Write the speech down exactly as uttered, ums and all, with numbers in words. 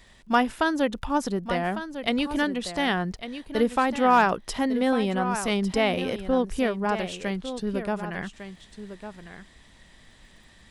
My funds are deposited there, and you can understand that if I draw out ten million on the same day, it will appear rather strange to the governor.